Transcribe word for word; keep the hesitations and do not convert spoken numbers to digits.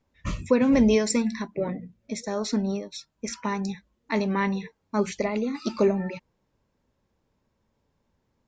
Fueron vendidos en Japón, Estados Unidos, España, Alemania, Australia y Colombia.